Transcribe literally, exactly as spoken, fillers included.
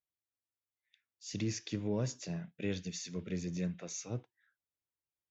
Сирийские власти, прежде всего президент Асад,